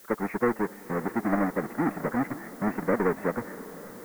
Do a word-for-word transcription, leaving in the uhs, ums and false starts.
Как вы считаете, действительно ли политики? Не всегда, конечно, не всегда бывает всяко.